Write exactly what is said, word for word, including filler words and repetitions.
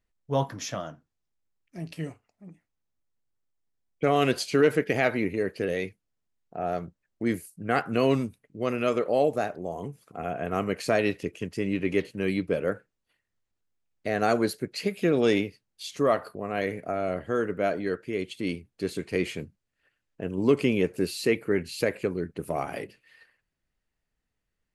Welcome, Sean. Thank you. Sean, it's terrific to have you here today. Um, we've not known one another all that long, uh, and I'm excited to continue to get to know you better. And I was particularly struck when I uh, heard about your PhD dissertation and looking at this sacred secular divide.